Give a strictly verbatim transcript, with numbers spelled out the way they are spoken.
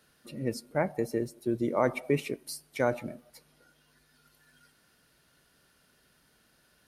his practices to the archbishop's judgment.